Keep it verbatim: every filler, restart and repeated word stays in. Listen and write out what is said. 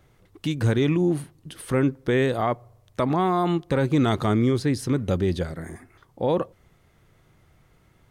कि घरेलू फ्रंट पे आप तमाम तरह की नाकामियों से इस समय दबे जा रहे हैं और